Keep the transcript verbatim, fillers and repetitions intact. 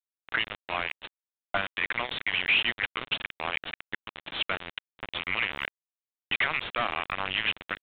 premium light, and it can also give you human boosting lights if you want to spend some money on it. You can start, and I usually